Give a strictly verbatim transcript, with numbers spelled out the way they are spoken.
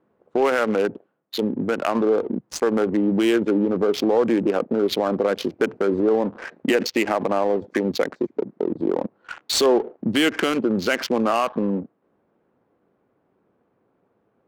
vorher mit, zum, mit anderen Firmen wie wir, so Universal Audio, die hatten nur zweiunddreißig Bit Version, jetzt die haben alles vierundsechzig Bit Version. So, wir könnten in sechs Monaten